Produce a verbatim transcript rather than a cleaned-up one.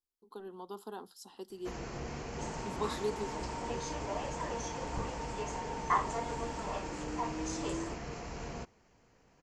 سكر الموضوع فرق في صحتي جدا وفي بشرتي وكده.